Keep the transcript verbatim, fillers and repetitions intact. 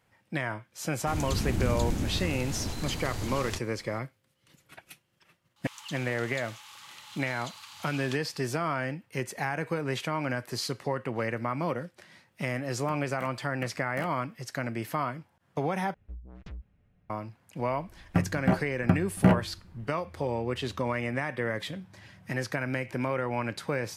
Now, since I mostly build machines, let's strap a motor to this guy. And there we go. Now, under this design, it's adequately strong enough to support the weight of my motor. And as long as I don't turn this guy on, it's going to be fine. But what happens on? Well, it's going to create a new force belt pull, which is going in that direction. And it's going to make the motor want to twist